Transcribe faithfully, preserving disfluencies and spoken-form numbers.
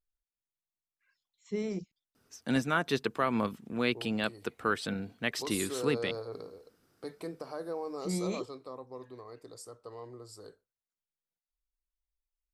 Sí. And it's not just a problem of waking up اوكي the person next to you بص sleeping. آه، بك انت حاجة وانا اسأل Sí. عشان تعرف برضو نوعية الاسئلة بتبقى عاملة ازاي.